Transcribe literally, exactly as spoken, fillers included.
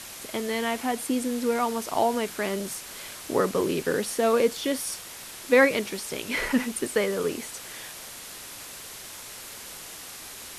And then I've had seasons where almost all my friends were believers. So it's just very interesting, to say the least.